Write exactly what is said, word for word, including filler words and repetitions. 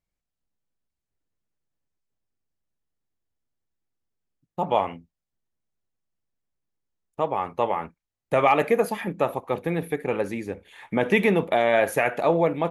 طبعا طبعا طبعا. طب على كده صح، انت فكرتني الفكره لذيذه. ما تيجي نبقى ساعه اول ماتش